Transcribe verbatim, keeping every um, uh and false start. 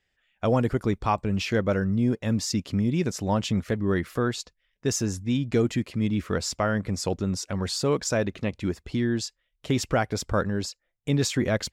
I wanted to quickly pop in and share about our new M C community that's launching February first. This is the go-to community for aspiring consultants, and we're so excited to connect you with peers, case practice partners, industry experts,